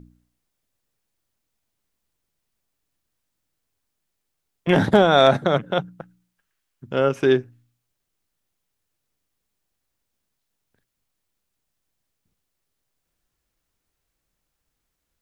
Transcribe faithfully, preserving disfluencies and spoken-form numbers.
Ah, sei.